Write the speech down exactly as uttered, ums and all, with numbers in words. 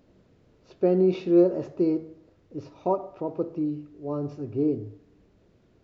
Spanish real estate is hot property once again